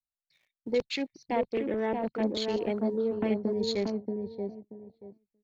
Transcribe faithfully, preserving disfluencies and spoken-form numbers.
The troops scattered around the country and the nearby villages.